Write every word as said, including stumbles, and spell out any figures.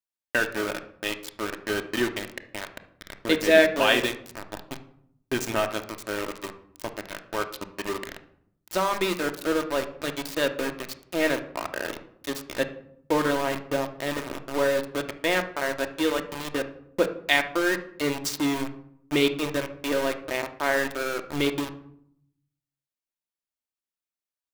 character that makes for a good video game mechanic. Like exactly. Fighting is not necessarily something that works with video games. Zombies are sort of like, like you said, they're just cannon fodder, just a borderline dumb enemy. Whereas with the vampires, I feel like you need to put effort into making them feel like vampires or making